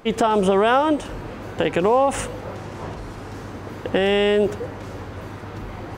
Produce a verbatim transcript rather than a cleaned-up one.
Three times around, take it off, and